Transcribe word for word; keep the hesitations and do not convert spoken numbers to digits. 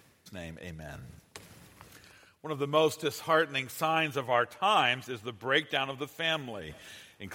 In Jesus' name, amen. One of the most disheartening signs of our times is the breakdown of the family,